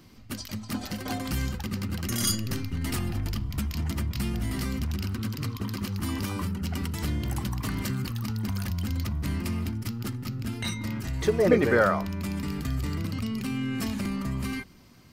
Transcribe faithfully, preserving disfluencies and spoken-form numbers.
To mini, mini barrel. barrel.